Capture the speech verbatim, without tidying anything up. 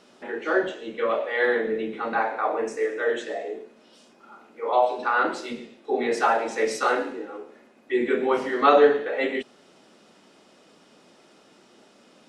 After church, and he'd go up there, and then he'd come back about Wednesday or Thursday. Uh, you know, oftentimes he'd pull me aside and he'd say, "Son, you know, be a good boy for your mother, behave yourself."